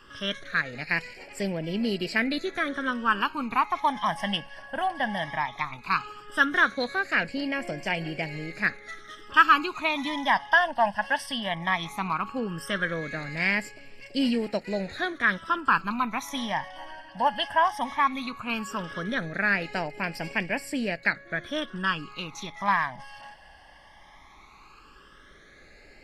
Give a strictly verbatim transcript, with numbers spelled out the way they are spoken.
ประเทศไทยนะคะซึ่งวันนี้มีดิฉันดิธิการกำลังวันและคุณรัตพลอ่อนสนิทร่วมดำเนินรายการค่ะสำหรับหัวข้อข่าวที่น่าสนใจมีดังนี้ค่ะทหารยูเครนยืนหยัดต้านกองทัพรัสเซียในสมรภูมิเซเวโรดอนเนส อี ยู ตกลงเพิ่มการคว่ำบาตรน้ำมันรัสเซียบทวิเคราะห์สงครามในยูเครนส่งผลอย่างไรต่อความสัมพันธ์รัสเซียกับประเทศในเอเชียกลาง